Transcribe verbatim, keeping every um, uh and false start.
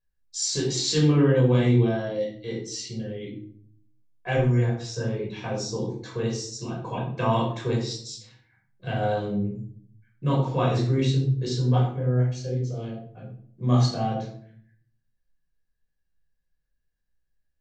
s- similar in a way where it's, you know, every episode has sort of twists, like quite dark twists. Um, not quite as gruesome as some Black Mirror episodes, I, I must add.